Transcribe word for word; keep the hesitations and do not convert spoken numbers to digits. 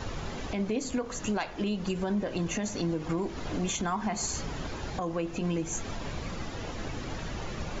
And this looks likely given the interest in the group, which now has a waiting list.